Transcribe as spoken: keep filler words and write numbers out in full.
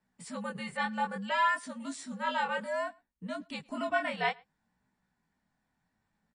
सोमोन्दै जानला मोनला सोंलु सोंना लाबानो नों केकखौल' बानायलाय।